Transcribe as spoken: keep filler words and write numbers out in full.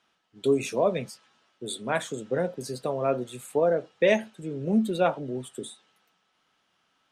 Dois jovens? Os machos brancos estão ao lado de fora perto de muitos arbustos.